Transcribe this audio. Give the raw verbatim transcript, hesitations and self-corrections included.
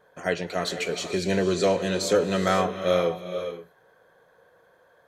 hydrogen concentration, because it's going to result in a certain amount of